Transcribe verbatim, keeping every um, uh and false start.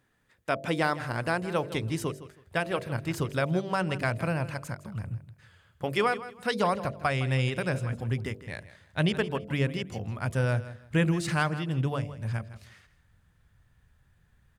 แต่พยายามหาด้านที่เราเก่งที่สุดด้านที่เราถนัดที่สุดและมุ่งมั่นในการพัฒนาทักษะตรงนั้นผมคิดว่าถ้าย้อนกลับไปในตั้งแต่สมัยผมเด็กๆเนี่ยอันนี้เป็นบทเรียนที่ผมอาจจะเรียนรู้ช้าไปนิดนึงด้วยนะครับ